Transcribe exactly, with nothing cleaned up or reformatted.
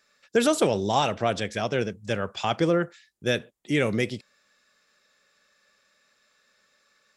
There's also a lot of projects out there that, that are popular that, you know, make you